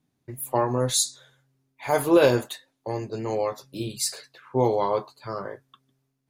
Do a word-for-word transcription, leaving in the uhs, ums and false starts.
Farmers have lived on the North Esk throughout time.